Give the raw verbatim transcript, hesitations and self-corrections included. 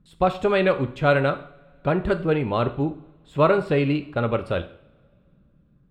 స్పష్టమైన ఉచ్చారణ, కంఠధ్వని మార్పు, స్వరం శైలి కనబరచాలి.